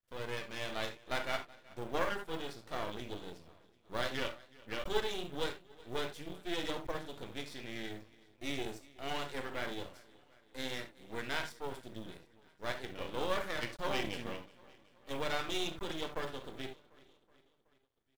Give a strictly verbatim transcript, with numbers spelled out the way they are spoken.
for that, man. Like, like I, the word for this is called legalism, right? Yeah. yeah. Putting what what you feel your personal conviction is is on everybody else, and we're not supposed to do that, right? If the Lord has told you, and what I mean, putting your personal conviction.